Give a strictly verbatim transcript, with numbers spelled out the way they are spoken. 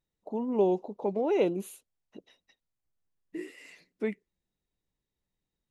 Cu louco como eles. Por